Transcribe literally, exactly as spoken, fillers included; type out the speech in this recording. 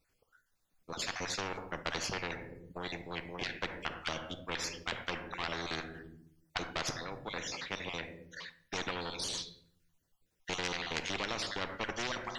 Entonces eso me parece muy, muy, muy espectacular y pues respecto al, al paseo pues de, de los de ir a la ciudad perdida,